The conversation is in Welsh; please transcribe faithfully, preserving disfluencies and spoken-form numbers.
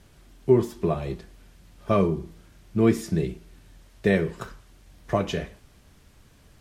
wrthblaid, how, noethni, dewch, project.